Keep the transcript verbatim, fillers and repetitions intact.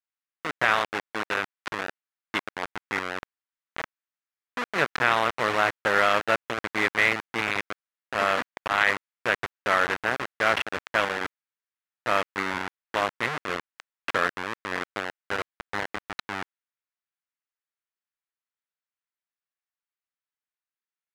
challenges for them to people in the of talent or lack thereof, that's going to be a main theme of my second start, and that is Joshua Kelly of the Los Angeles Chargers.